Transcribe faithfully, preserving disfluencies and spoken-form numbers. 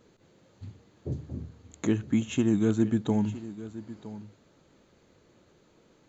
кирпич или газобетон